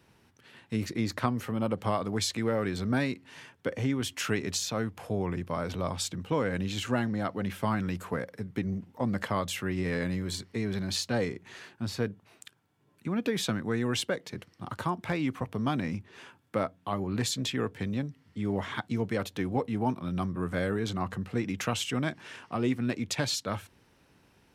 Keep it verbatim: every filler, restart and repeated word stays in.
He's, he's come from another part of the whiskey world. He's a mate, but he was treated so poorly by his last employer, and he just rang me up when he finally quit. It'd been on the cards for a year, and he was he was in a state, and said, "You want to do something where you're respected? I can't pay you proper money, but I will listen to your opinion. You'll, ha- you'll be able to do what you want on a number of areas, and I'll completely trust you on it. I'll even let you test stuff."